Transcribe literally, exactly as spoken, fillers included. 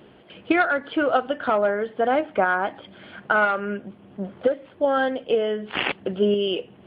Here are two of the colors that I've got. Um, this one is the